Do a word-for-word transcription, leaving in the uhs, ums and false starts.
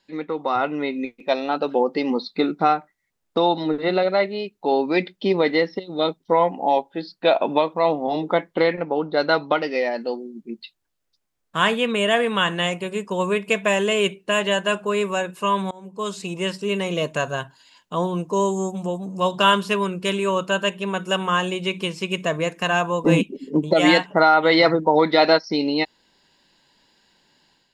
में तो बाहर में निकलना तो बहुत ही मुश्किल था। तो मुझे लग रहा है कि कोविड की वजह से वर्क फ्रॉम ऑफिस का वर्क फ्रॉम होम का ट्रेंड बहुत ज्यादा बढ़ गया है लोगों के बीच। हाँ, ये मेरा भी मानना है क्योंकि कोविड के पहले इतना ज्यादा कोई वर्क फ्रॉम होम को सीरियसली नहीं लेता था। और उनको वो, वो, वो काम सिर्फ उनके लिए होता था कि मतलब मान लीजिए किसी की तबीयत खराब हो गई या तबीयत खराब है या फिर बहुत ज्यादा सीनियर